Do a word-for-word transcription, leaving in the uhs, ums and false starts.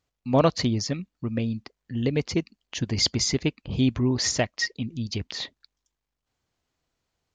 Monotheism remained limited to the specific Hebrew sects in Egypt.